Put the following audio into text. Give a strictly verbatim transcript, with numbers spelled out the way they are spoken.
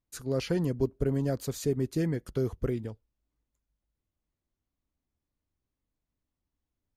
соглашения будут применяться всеми теми, кто их принял.